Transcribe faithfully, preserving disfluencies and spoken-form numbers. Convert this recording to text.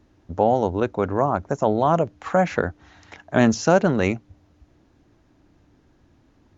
ball of liquid rock. That's a lot of pressure. And suddenly,